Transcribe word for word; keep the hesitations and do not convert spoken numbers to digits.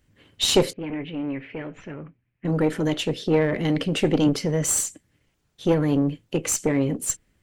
shift the energy in your field. So I'm grateful that you're here and contributing to this healing experience.